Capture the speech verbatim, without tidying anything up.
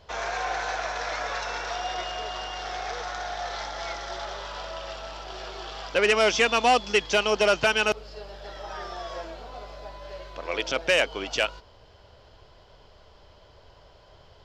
Da vidimo još jednom odličan udarac Damjana. Prva lična Pejakovića.